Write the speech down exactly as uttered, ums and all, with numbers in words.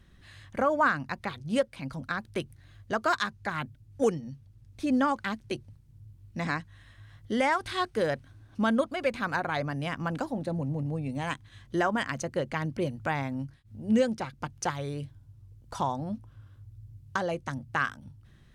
ระหว่างอากาศเยือกแข็งของอาร์กติกแล้วก็อากาศอุ่นที่นอกอาร์กติกนะคะแล้วถ้าเกิดมนุษย์ไม่ไปทำอะไรมันเนี่ยมันก็คงจะหมุนหมุนมูอยู่งั้นแหละแล้วมันอาจจะเกิดการเปลี่ยนแปลงเนื่องจากปัจจัยของอะไรต่าง